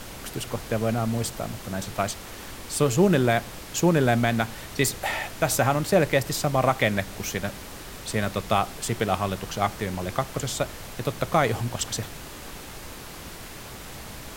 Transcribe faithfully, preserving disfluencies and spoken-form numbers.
yksityiskohtia voi enää muistaa, mutta näin se taisi su- suunnilleen, suunnilleen mennä. Siis tässähän on selkeästi sama rakenne kuin siinä, siinä tota Sipilän hallituksen aktiivimalli kakkosessa, ja totta kai on, koska se